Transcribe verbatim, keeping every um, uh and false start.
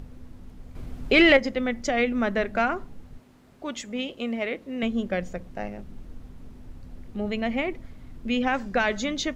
Illegitimate child mother का कुछ भी इनहेरिट नहीं कर सकता है। Moving ahead, we have guardianship